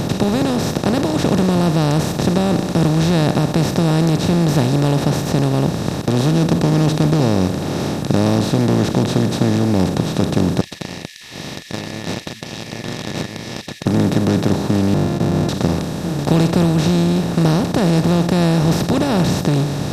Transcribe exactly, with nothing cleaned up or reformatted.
povinnost, anebo už odmala vás třeba růže a pěstování něčím zajímalo, fascinovalo? Rozhodně to povinnost nebyla. Já jsem byl ve školce víc než doma, v podstatě u té podmínky byly trochu jiný. Kolik růží máte? Jak velké hospodářství?